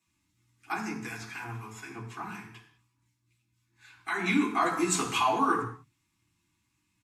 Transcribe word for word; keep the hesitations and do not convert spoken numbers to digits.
I think that's kind of a thing of pride. Are you, are, is the power of